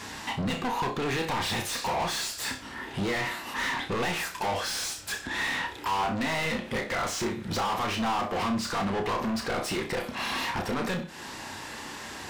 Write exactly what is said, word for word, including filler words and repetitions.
nepochopil, že ta řeckost je lehkost a ne jakási závažná pohanská nebo platonská církev. A tenhle ten